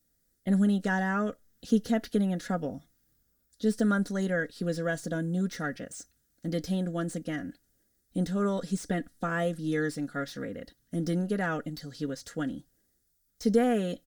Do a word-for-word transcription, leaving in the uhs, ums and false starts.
And when he got out, he kept getting in trouble. Just a month later, he was arrested on new charges and detained once again. In total, he spent five years incarcerated and didn't get out until he was twenty. Today,